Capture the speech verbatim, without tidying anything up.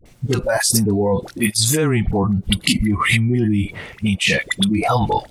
the best in the world, it's very important to keep your humility in check, to be humble.